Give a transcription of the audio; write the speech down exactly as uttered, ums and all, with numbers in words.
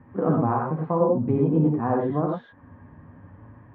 er een waterval binnen in het huis was,